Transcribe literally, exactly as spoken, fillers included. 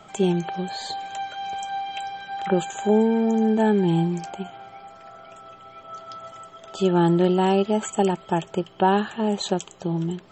tiempos profundamente, llevando el aire hasta la parte baja de su abdomen.